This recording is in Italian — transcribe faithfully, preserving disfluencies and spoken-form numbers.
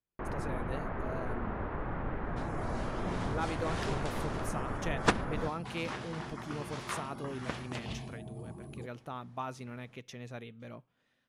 questa sede, eh, la vedo anche un po' forzata, cioè vedo anche un pochino forzato il rematch tra i due, perché in realtà basi non è che ce ne sarebbero.